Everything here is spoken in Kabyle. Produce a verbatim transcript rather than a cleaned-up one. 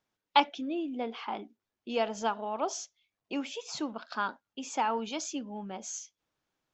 Akken i yella lḥal, yerza ɣur-s, iwet-it s ubeqqa, isɛuǧǧ-as igumma-s.